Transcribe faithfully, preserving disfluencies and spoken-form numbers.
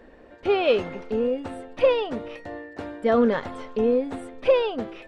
Pig is pink. Donut is pink.